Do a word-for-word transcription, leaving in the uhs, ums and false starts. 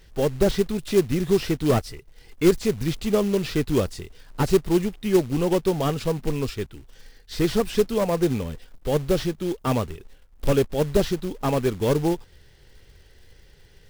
পদ্মা সেতুর চেয়ে দীর্ঘ সেতু আছে, এর চেয়ে দৃষ্টিনন্দন সেতু আছে, আছে প্রযুক্তি ও গুণগত মানসম্পন্ন সেতু। সেসব সেতু আমাদের নয়, পদ্মা সেতু আমাদের। ফলে পদ্মা সেতু আমাদের গর্ব।